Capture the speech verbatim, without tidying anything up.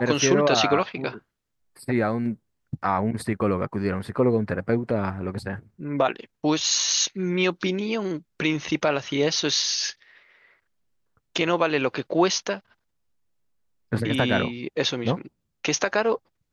Me refiero consulta a, psicológica. un- sí, a un, a un psicólogo, acudir a un psicólogo, un terapeuta, lo que sea. Vale, pues mi opinión principal hacia eso es que no vale lo que cuesta O sea que está caro, y eso mismo. ¿no? ¿Que está caro?